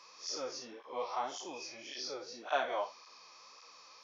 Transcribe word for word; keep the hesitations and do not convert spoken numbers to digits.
设计和函数程序设计代表